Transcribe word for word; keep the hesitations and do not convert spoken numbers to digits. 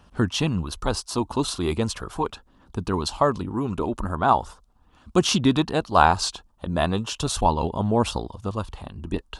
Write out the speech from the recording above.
Her chin was pressed so closely against her foot that there was hardly room to open her mouth, but she did it at last, and managed to swallow a morsel of the left-hand bit.